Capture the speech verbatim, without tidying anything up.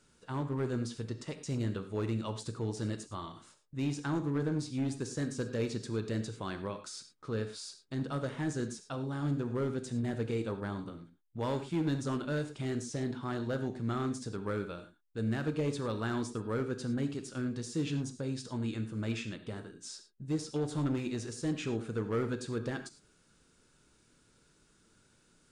Algorithms for detecting and avoiding obstacles in its path. These algorithms use the sensor data to identify rocks, cliffs, and other hazards, allowing the rover to navigate around them. While humans on Earth can send high-level commands to the rover, the navigator allows the rover to make its own decisions based on the information it gathers. This autonomy is essential for the rover to adapt